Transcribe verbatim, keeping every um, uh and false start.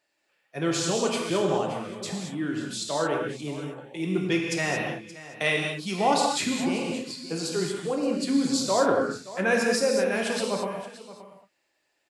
And there's so much film on him, two years of starting in, in the Big Ten. And he lost two games as a starter. He was twenty and two as a starter. And as I said, that national semifinal,